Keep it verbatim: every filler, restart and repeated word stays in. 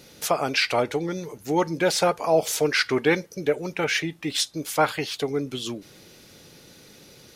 Veranstaltungen wurden deshalb auch von Studenten der unterschiedlichsten Fachrichtungen besucht.